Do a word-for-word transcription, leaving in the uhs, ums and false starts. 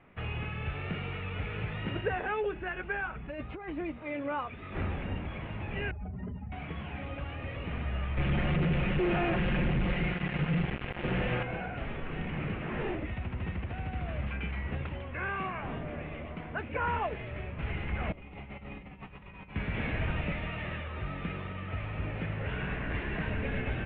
What the hell was that about? The treasury's being robbed. Yeah. Let's go!